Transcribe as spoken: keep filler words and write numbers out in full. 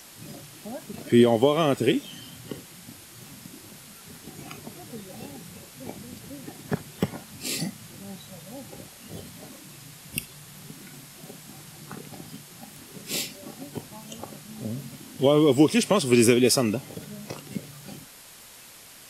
Puis on va rentrer. Ouais, vos clés, je pense que vous les avez laissées en dedans.